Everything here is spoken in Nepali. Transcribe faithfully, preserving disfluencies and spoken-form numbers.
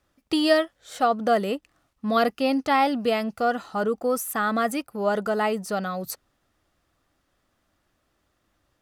टियर शब्दले मर्केन्टाइल ब्याङ्करहरूको सामाजिक वर्गलाई जनाउँछ।